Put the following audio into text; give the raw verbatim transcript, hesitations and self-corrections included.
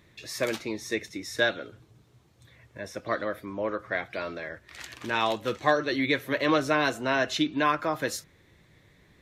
seventeen sixty-seven. And that's the part number from Motorcraft on there. Now, the part that you get from Amazon is not a cheap knockoff. It's